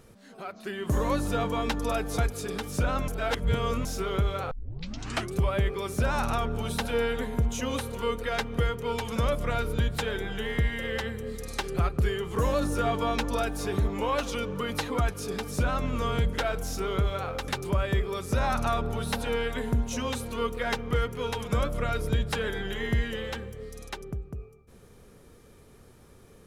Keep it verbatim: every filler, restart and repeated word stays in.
А ты в розовом платье сам догнался. Твои глаза опустили, чувства как пепел вновь разлетелись. А ты в розовом платье, может быть, хватит со мной играться. Твои глаза опустили, чувства как пепел вновь разлетелись.